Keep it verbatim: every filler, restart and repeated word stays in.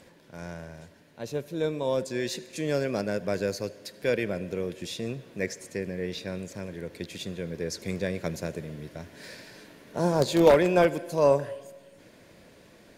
아, 아시아 필름 어워즈 십 주년을 맞아서 특별히 만들어주신 넥스트 제너레이션 상을 이렇게 주신 점에 대해서 굉장히 감사드립니다. 아, 아주 어린 날부터